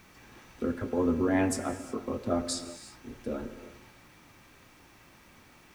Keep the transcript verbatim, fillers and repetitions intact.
There are a couple other brands. I prefer Botox. We've done